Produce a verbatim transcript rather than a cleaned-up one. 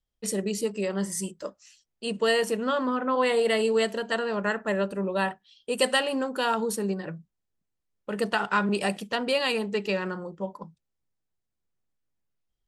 el servicio que yo necesito. Y puede decir, no, mejor no voy a ir ahí, voy a tratar de ahorrar para ir a otro lugar. ¿Y qué tal y nunca use el dinero? Porque ta- a mí- aquí también hay gente que gana muy poco.